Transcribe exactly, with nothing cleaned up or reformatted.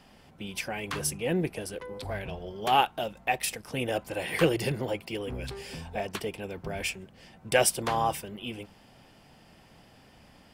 be trying this again because it required a lot of extra cleanup that I really didn't like dealing with. I had to take another brush and dust them off and even